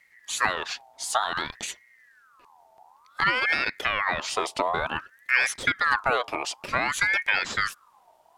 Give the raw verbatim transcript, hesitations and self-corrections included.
slash sightings. Any power system running is keeping the breakers closing the bases